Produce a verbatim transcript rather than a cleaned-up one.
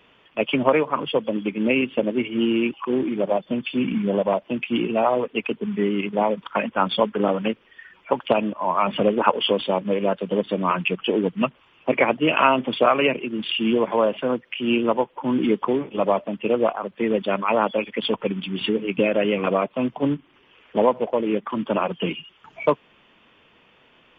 laakiin horey waxaan usoo bandhignay sanadihii kow iyo labaatankii iyo labaatankii ilaa wixii ka dambeeyey ilaa intaan soo bilaabanay xogtan oo aan sanadaha usoo saarnay ilaa toddoba sano aan joogto u wadno. marka haddii aan tusaale yar idin siiyo waxa waaye sanadkii laba kun iyo kow iyo labaatan tirada ardayda jaamacadaha dalka kasoo qalin jibisay waxay gaarayeen labaatan kun laba boqol iyo konton arday.